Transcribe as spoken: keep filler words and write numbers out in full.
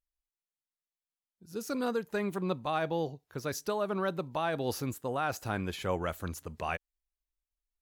Is this another thing from the Bible? Because I still haven't read the Bible since the last time the show referenced the Bible.